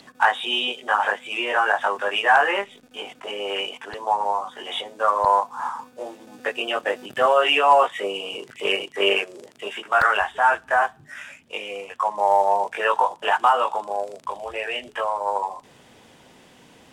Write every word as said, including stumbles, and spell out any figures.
Allí nos recibieron las autoridades, este, estuvimos leyendo un pequeño petitorio, se, se, se, se firmaron las actas, eh, como quedó plasmado como, como un evento